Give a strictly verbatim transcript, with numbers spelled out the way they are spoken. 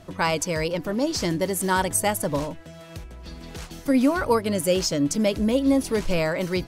proprietary information that is not accessible. For your organization to make maintenance, repair, and refurbishment